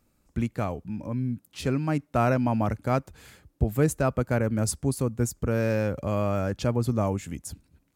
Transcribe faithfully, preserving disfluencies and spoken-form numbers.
plicau. Cel mai tare m-a marcat povestea pe care mi-a spus-o despre uh, ce a văzut la Auschwitz.